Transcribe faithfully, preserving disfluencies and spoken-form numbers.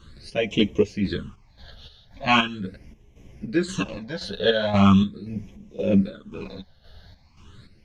cyclic procedure. And this, this um, uh,